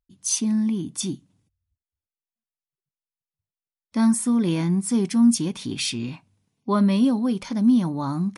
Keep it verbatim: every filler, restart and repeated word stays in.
亲历记。当苏联最终解体时，我没有为它的灭亡